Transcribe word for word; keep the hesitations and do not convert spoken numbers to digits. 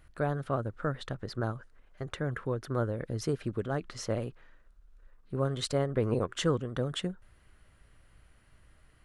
Grandfather pursed up his mouth and turned towards Mother as if he would like to say, "You understand bringing up children, don't you?"